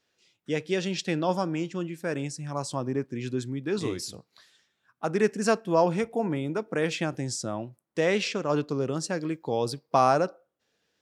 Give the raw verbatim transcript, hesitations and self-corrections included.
E aqui a gente tem novamente uma diferença em relação à diretriz de dois mil e dezoito. Isso. A diretriz atual recomenda, prestem atenção, teste oral de tolerância à glicose para